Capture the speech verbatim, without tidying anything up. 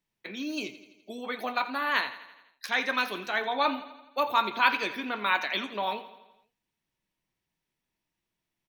นี่กูเป็นคนรับหน้าใครจะมาสนใจว่าว่าว่าความผิดพลาดที่เกิดขึ้นมันมาจากไอ้ลูกน้อง